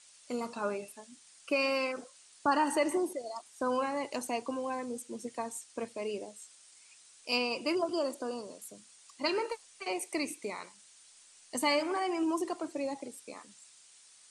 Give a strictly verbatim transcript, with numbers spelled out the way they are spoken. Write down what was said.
en la cabeza, que para ser sincera, son una de, o sea, es como una de mis músicas preferidas. Eh, desde ayer estoy en eso. Realmente es cristiana. O sea, es una de mis músicas preferidas cristianas.